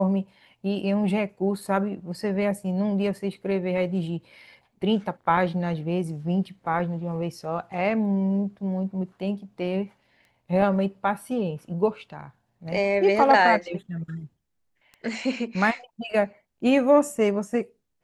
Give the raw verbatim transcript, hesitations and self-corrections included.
e, e uns recursos, sabe? Você vê assim, num dia você escrever, redigir trinta páginas, às vezes vinte páginas de uma vez só, é muito, muito, muito, tem que ter realmente paciência e gostar, né? É E falar para verdade. Deus também. Mas me diga, e você, você